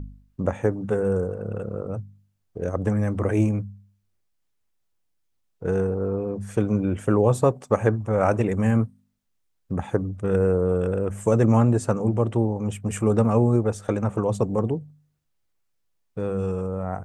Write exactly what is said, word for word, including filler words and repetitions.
بحب آه، عبد المنعم إبراهيم. آه، في ال- في الوسط بحب عادل إمام. بحب آه، فؤاد المهندس، هنقول برضو مش مش في القدام قوي، بس خلينا في الوسط برضو. آه،